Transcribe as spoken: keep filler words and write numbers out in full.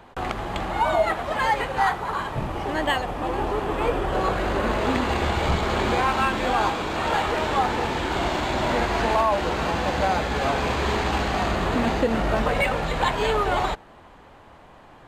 Надалі машина.